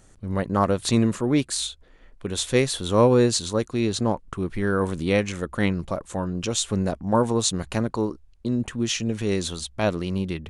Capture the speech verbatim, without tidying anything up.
We might not have seen him for weeks, but his face was always as likely as not to appear over the edge of a crane platform just when that marvelous mechanical intuition of his was badly needed.